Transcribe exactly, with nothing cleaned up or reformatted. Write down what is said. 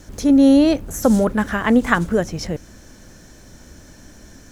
ทีนี้สมมุตินะคะอันนี้ถามเผื่อเฉย